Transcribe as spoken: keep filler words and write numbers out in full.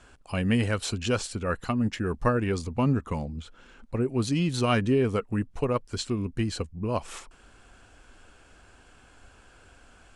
I may have suggested our coming to your party as the Bundercombes, but it was Eve's idea that we put up this little piece of bluff.